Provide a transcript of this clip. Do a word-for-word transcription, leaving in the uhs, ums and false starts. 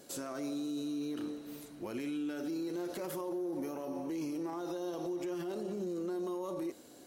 سعير وللذين كفروا بربهم عذاب جهنم وبئس